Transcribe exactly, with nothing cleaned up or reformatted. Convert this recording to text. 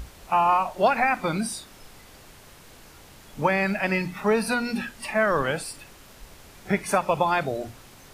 Uh, what happens when an imprisoned terrorist picks up a Bible